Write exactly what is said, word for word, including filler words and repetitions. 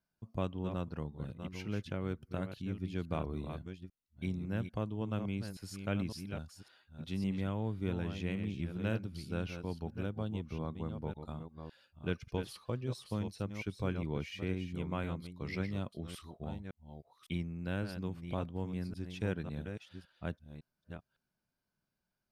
padło na drogę i przyleciały ptaki i wydziobały je. Inne padło na miejsce skaliste, gdzie nie miało wiele ziemi i wnet wzeszło, bo gleba nie była głęboka. Lecz po wschodzie słońca przypaliło się i nie mając korzenia uschło. Inne znów padło między ciernie, a